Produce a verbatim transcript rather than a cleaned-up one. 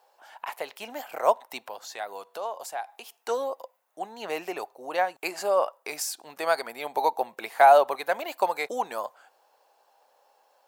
Hasta el Quilmes Rock, tipo, se agotó. O sea, es todo un nivel de locura. Eso es un tema que me tiene un poco complejado, porque también es como que uno